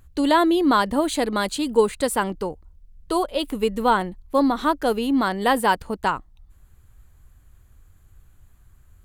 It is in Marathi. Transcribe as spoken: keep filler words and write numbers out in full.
तुला मी माधव शर्माची गोष्ट सांगतो, तो एक विद्वान व महाकवी मानला जात होता.